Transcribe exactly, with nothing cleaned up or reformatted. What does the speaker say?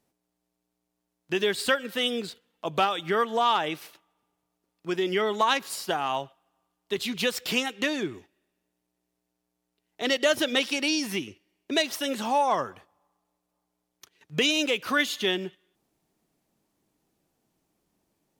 That there's certain things about your life, within your lifestyle, that you just can't do. And it doesn't make it easy. It makes things hard. Being a Christian